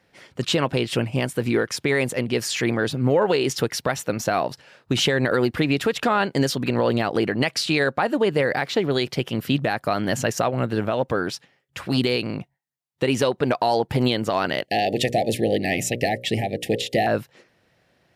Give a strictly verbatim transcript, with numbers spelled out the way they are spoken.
the channel page to enhance the viewer experience and give streamers more ways to express themselves. We shared an early preview of TwitchCon, and this will begin rolling out later next year. By the way, they're actually really taking feedback on this. I saw one of the developers tweeting that he's open to all opinions on it, uh, which I thought was really nice, like to actually have a Twitch dev